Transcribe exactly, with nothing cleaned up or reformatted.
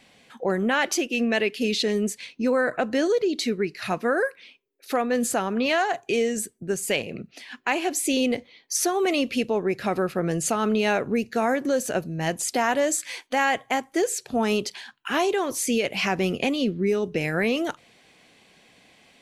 or not taking medications, your ability to recover from insomnia is the same. I have seen so many people recover from insomnia regardless of med status that at this point, I don't see it having any real bearing